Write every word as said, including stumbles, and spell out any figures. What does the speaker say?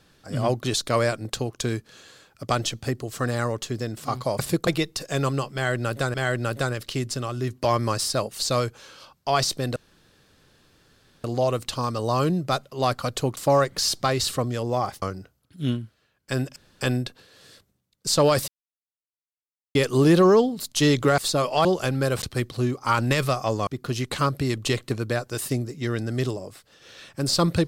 Mm-hmm. I'll just go out and talk to a bunch of people for an hour or two, then fuck mm-hmm. off. If I get and I'm not married and I don't married and I don't have kids and I live by myself, so I spend a lot of time alone. But like I talked, forex space from your life, mm. and and so I think get literal, geographic, so I and metaphor to people who are never alone, because you can't be objective about the thing that you're in the middle of, and some people